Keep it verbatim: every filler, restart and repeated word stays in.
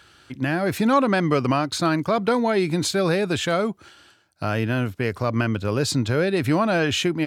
Now, if you're not a member of the Mark Steyn Club, don't worry, you can still hear the show. Uh, you don't have to be a club member to listen to it. If you want to shoot me